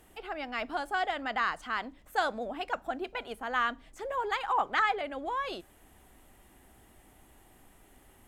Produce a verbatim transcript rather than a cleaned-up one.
ไอ้ทำยังไงเพอร์เซอร์เดินมาด่าฉันเสิร์ฟหมูให้กับคนที่เป็นอิสลามฉันโดนไล่ออกได้เลยนะเว้ย